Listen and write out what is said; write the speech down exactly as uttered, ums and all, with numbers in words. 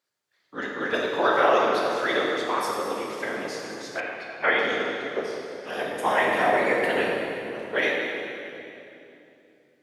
Rooted in the core values of freedom, responsibility, fairness, and respect. How are you doing? I'm fine. How are you today? Great.